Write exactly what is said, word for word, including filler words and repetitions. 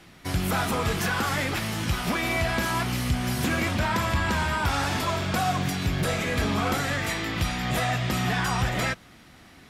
Five for the dime, we up, do you back, whoa, whoa, make it work, head down, head